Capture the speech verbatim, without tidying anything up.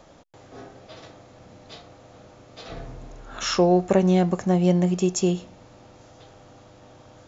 шоу про необыкновенных детей